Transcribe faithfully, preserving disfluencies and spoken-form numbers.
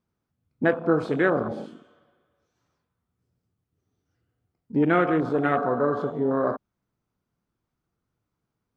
not perseverance. Do you know the reason now for those of you who are